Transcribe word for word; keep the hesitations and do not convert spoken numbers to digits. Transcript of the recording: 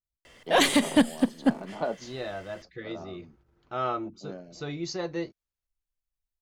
that's Yeah, that's crazy. um, Um, so yeah. so you said that